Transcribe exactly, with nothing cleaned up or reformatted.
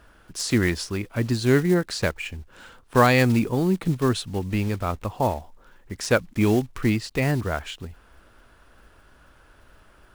But seriously, I deserve your exception, for I am the only conversable being about the hall, except the old priest and Rashleigh.